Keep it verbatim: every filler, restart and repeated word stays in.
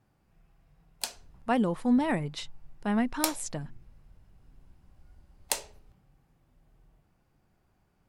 By lawful marriage, by my pastor.